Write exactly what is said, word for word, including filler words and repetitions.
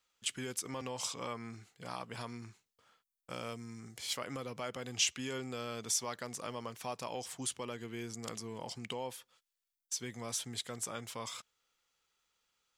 Ich spiele jetzt immer noch, ähm, ja, wir haben, ähm, ich war immer dabei bei den Spielen. Äh, das war ganz einfach, mein Vater auch Fußballer gewesen, also auch im Dorf. Deswegen war es für mich ganz einfach.